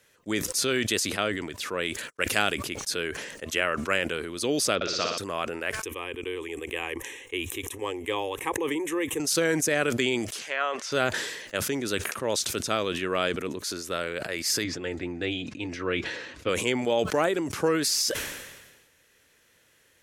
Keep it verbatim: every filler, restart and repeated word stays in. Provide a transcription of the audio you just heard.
with two, Jesse Hogan with three, Riccardi kicked two, and Jared Brander, who was also the sub tonight and activated early in the game, he kicked one goal. A couple of injury concerns out of the encounter. Our fingers are crossed for Taylor Duray, but it looks as though a season-ending knee injury for him, while Braden Pruce